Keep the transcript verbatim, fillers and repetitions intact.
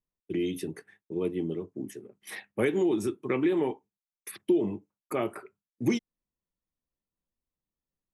рейтинг Владимира Путина. Поэтому проблема в том, как вы